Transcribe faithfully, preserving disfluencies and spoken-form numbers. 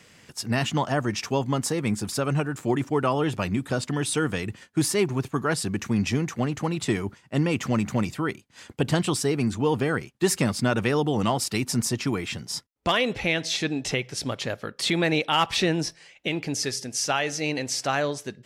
It's a national average twelve-month savings of seven hundred forty-four dollars by new customers surveyed who saved with Progressive between June twenty twenty-two and May twenty twenty-three. Potential savings will vary. Discounts not available in all states and situations. Buying pants shouldn't take this much effort. Too many options, inconsistent sizing, and styles that